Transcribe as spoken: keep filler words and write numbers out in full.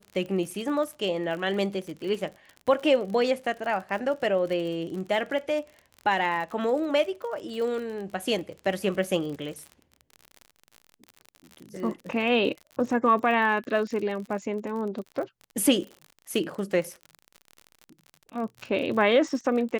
tecnicismos que normalmente se utilizan. Porque voy a estar trabajando, pero de intérprete para como un médico y un paciente, pero siempre es en inglés. Ok, o sea, como para traducirle a un paciente a un doctor. Sí, sí, justo eso. Ok, vaya, eso está muy interesante.